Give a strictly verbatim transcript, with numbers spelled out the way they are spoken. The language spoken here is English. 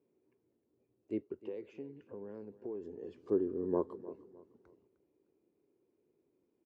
The protection around the poison is pretty remarkable.